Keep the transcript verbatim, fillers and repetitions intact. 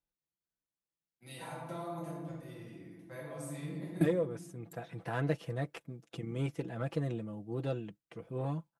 يعني حتى ما تتبدي، فاهم قصدي ايوه، ايه؟ بس انت انت عندك هناك كمية الاماكن اللي موجودة اللي بتروحوها.